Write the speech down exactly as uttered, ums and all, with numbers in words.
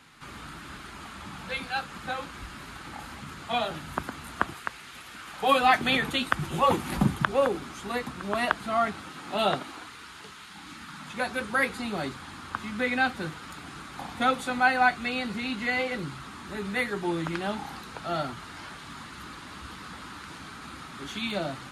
Clean up the coat. Uh, boy like me or teeth. Whoa, whoa, slick and wet. Sorry. Uh, she got good brakes, anyways. She's big enough to coach somebody like me and T J and the bigger boys, you know. Uh, but she uh.